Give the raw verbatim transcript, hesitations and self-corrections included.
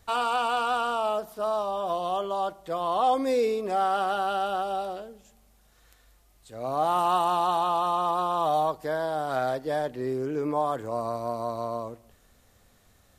Salat Dominus, csak egyedül marad.